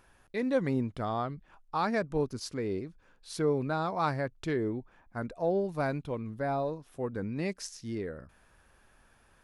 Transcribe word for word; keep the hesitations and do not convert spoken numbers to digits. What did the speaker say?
In the meantime, I had bought a slave, so now I had two, and all went on well for the next year.